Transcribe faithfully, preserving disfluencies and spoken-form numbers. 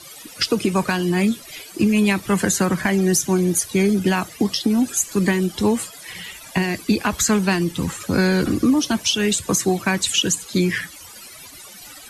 sztuki wokalnej imienia profesor Haliny Słonickiej dla uczniów, studentów i absolwentów. Można przyjść, posłuchać wszystkich